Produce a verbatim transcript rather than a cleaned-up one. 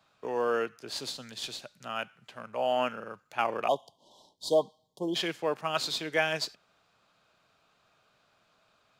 or the system is just not turned on or powered up. So pretty straightforward process here, guys.